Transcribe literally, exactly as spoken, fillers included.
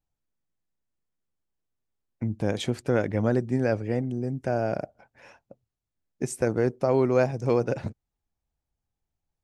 انت شفت جمال الدين الافغاني اللي انت استبعدت اول واحد هو ده؟